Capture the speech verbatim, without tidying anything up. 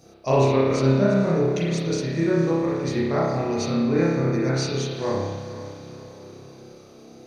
Els representants marroquins decidiren no participar en l'assemblea per diverses raons.